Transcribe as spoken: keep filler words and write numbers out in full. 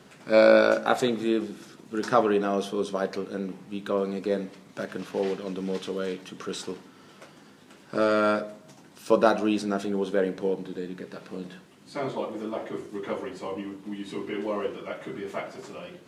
Uh, I think the recovery now is, was vital, and we going again back and forward on the motorway to Bristol. Uh, for that reason, I think it was very important today to get that point. Sounds like with the lack of recovery time, you, were you sort of a bit worried that that could be a factor today?